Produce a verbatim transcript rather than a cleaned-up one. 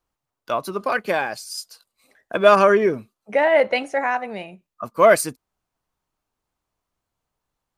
Thoughts of the podcast. Hi, Belle. How are you? Good. Thanks for having me. Of course. It's